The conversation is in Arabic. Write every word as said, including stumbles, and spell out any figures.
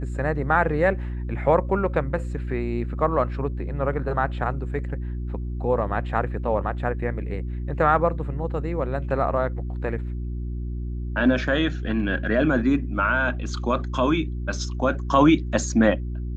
السنه دي مع الريال. الحوار كله كان بس في في كارلو انشيلوتي، ان الراجل ده ما عادش عنده فكر في الكوره، ما عادش عارف يطور، ما عادش عارف يعمل ايه. انت معاه برضو في النقطه دي ولا انت لا رايك مختلف؟ انا شايف ان ريال مدريد معاه سكواد قوي، بس سكواد قوي اسماء